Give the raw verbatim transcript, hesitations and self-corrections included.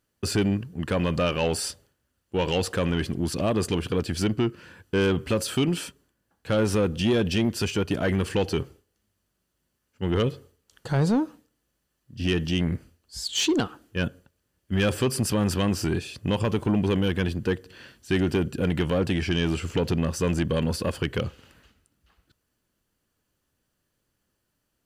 hin und kam dann da raus, wo er rauskam, nämlich in den U S A. Das ist, glaube ich, relativ simpel. Äh, Platz fünf, Kaiser Jia Jing zerstört die eigene Flotte. Schon mal gehört? Kaiser? Jia Jing. Das ist China. Ja. Im Jahr vierzehnhundertzweiundzwanzig, noch hatte Kolumbus Amerika nicht entdeckt, segelte eine gewaltige chinesische Flotte nach Sansibar in Ostafrika.